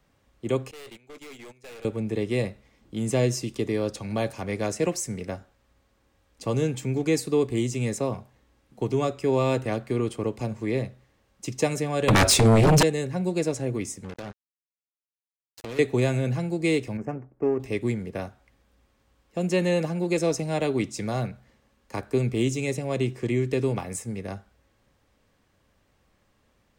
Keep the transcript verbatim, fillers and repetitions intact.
이렇게 링고디오 이용자 여러분들에게 인사할 수 있게 되어 정말 감회가 새롭습니다. 저는 중국의 수도 베이징에서 고등학교와 대학교를 졸업한 후에 직장 생활을 마친 후 현재는 한국에서 살고 있습니다. 저의 고향은 한국의 경상북도 대구입니다. 현재는 한국에서 생활하고 있지만 가끔 베이징의 생활이 그리울 때도 많습니다.